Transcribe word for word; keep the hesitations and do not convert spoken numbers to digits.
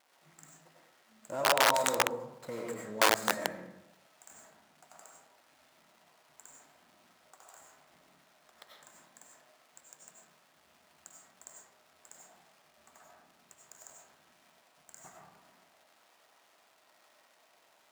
That will also take one second.